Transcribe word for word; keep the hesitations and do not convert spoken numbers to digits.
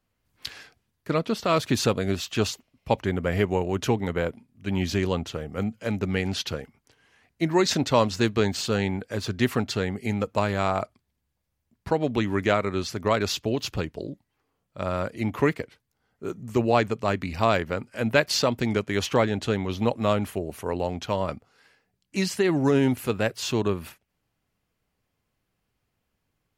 Can I just ask you something that's just popped into my head while we're talking about the New Zealand team and, and the men's team? In recent times, they've been seen as a different team in that they are probably regarded as the greatest sports people uh, in cricket, the way that they behave. And, and that's something that the Australian team was not known for for a long time. Is there room for that sort of